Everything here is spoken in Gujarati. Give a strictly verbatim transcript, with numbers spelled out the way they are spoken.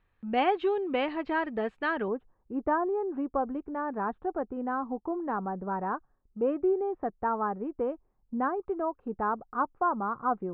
બે જૂન બે હજાર દસના રોજ ઇટાલિયન રિપબ્લિકના રાષ્ટ્રપતિના હુકમનામા દ્વારા બેદીને સત્તાવાર રીતે નાઇટનો ખિતાબ આપવામાં આવ્યો.